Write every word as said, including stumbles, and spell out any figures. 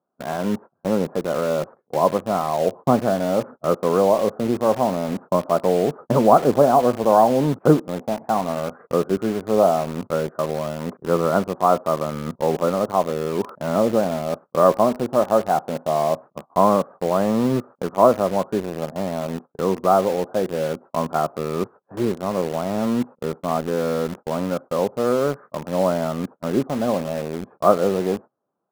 and I'm going to take that risk. Wildberry Cow, I kind of. That's a real lot of sympathy for opponents. Motorcycles. And what? They play out there for their own suit and they can't counter. Those two creatures for them. Very troubling. Because they're ends with five seven. We'll play another Kavu. And another Draenus. But our opponent takes our hard casting stuff. Opponent swings. They probably have more creatures in hand. Feels bad, but we'll take it. On passes. Geez, another land. It's not good. Swing the filter. Something will land. And we do some Mailing Age. But there's a good